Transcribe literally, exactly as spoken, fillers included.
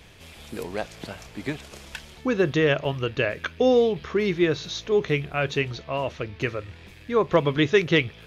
Little rep, that'd be good. With a deer on the deck, all previous stalking outings are forgiven. You are probably thinking,